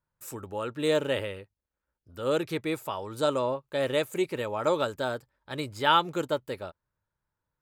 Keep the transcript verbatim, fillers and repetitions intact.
Football player रे हे. दर खेपे फाऊल जालो काय रॅफरीक रेवाडो घालतात आनी जाम करतात तेका.